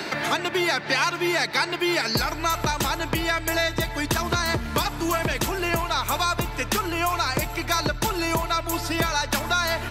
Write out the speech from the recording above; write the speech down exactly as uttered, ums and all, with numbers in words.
fun भी है प्यार भी है गन भी है लड़ना ता मन भी है मिले जे कोई चाहता है बातू में खुले होना हवा विच चुल्ले होना एक गल भुल्ले होना मूसे वाला चाहता है